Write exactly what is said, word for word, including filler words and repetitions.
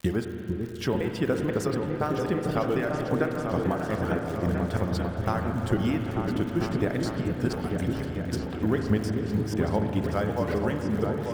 Ihr wisst, schon hier das mit, dass das System habe und dann auch mal einfach in den Tagen für jeden zwischen der Einstieg des Rick mit der Hauptgeht rein, Rings